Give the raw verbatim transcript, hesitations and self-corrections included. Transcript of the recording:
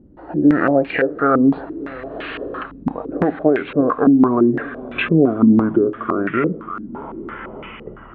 I didn't like it, and hopefully it's not really too overly decorated.